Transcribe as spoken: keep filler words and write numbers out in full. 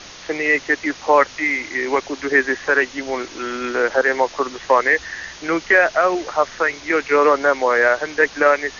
سنیەکەتی پارتی وەکو دوهێزی سەرەکی بوون هەرێما کوردستانê نوکە ئەو هەفسەنگیە جارا نەمایە هەندێک لانی